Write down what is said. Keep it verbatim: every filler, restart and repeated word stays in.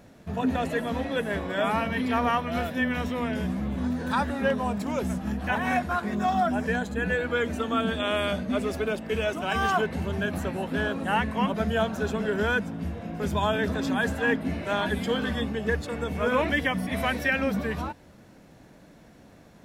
Podcast irgendwann umbenennen, ne? Ja, ich glaube, wir müssen irgendwie noch so. Kabel-Tours. Hey, Marinos! An der Stelle übrigens nochmal, äh, also es wird ja später erst reingeschnitten von letzter Woche. Ja, komm. Aber wir haben es ja schon gehört. Das war ein rechter Scheißdreck. Da entschuldige ich mich jetzt schon dafür. Also mich, ich fand es sehr lustig.